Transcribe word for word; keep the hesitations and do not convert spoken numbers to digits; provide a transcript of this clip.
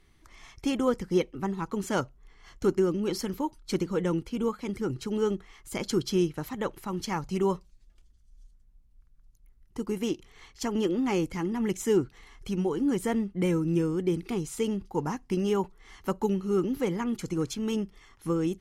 Thi đua thực hiện văn hóa công sở. Thủ tướng Nguyễn Xuân Phúc, Chủ tịch Hội đồng thi đua khen thưởng Trung ương sẽ chủ trì và phát động phong trào thi đua. Thưa quý vị, trong những ngày tháng năm lịch sử thì mỗi người dân đều nhớ đến ngày sinh của Bác kính yêu và cùng hướng về Lăng Chủ tịch Hồ Chí Minh với